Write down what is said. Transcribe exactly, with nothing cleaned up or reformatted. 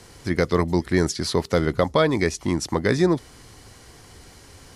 среди которых был клиентский софт авиакомпаний, гостиниц, магазинов.